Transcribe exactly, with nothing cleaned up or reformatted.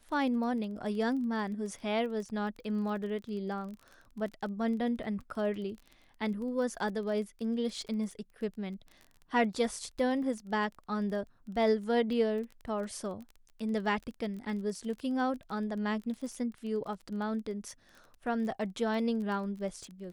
Fine morning, a young man whose hair was not immoderately long, but abundant and curly, and who was otherwise English in his equipment, had just turned his back on the Belvedere torso in the Vatican and was looking out on the magnificent view of the mountains from the adjoining round vestibule.